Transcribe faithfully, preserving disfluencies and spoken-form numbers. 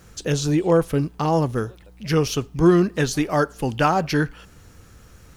as the orphan Oliver, Joseph Brune as the artful Dodger,